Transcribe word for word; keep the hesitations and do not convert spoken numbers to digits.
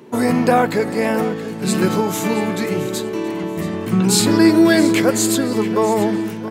Going dark again, there's little food to eat. The chilling wind cuts to the bone.